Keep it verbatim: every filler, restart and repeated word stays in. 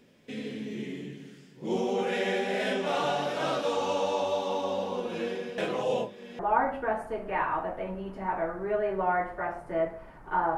Large-breasted gal, that they need to have a really large-breasted uh,